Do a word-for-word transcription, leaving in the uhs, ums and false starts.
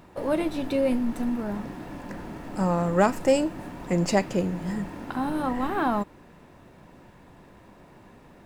What did you do in Tambora? Uh, rafting and trekking. Oh, wow.